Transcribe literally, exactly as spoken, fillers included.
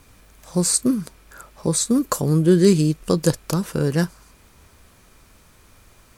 Hvordan, hvordan kom du deg hit på dette føret?